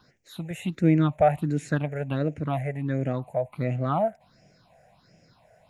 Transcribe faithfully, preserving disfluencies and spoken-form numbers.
substituindo uma parte do cérebro dela por uma rede neural qualquer lá.